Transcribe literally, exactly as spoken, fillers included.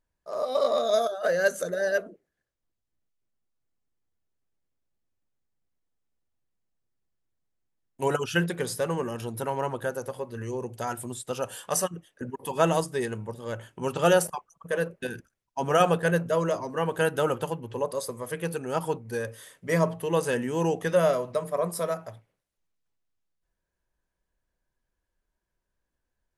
آه يا سلام. ولو شلت كريستيانو من الارجنتين عمرها ما كانت هتاخد اليورو بتاع ألفين وستاشر اصلا. البرتغال، قصدي البرتغال البرتغال يا اسطى عمرها ما كانت عمرها ما كانت دوله عمرها ما كانت دوله بتاخد بطولات اصلا، ففكره انه ياخد بيها بطوله زي اليورو كده قدام فرنسا، لا.